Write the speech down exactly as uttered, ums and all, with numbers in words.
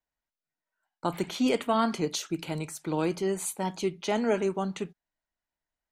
But the key advantage we can exploit is that you generally want to